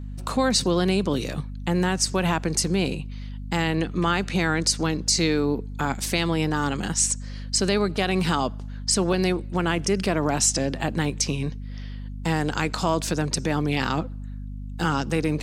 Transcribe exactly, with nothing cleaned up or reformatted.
of course, will enable you. And that's what happened to me. And my parents went to uh, Family Anonymous. So they were getting help. So when they when I did get arrested at nineteen and I called for them to bail me out, uh, they didn't